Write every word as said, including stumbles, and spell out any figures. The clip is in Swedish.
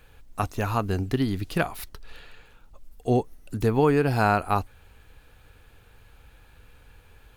att jag hade en drivkraft. Och det var ju det här att